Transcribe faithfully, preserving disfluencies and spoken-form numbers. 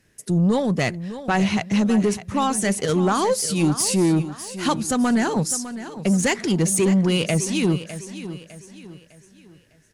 to know that by ha having this process, it allows you to help someone else exactly the same way as you.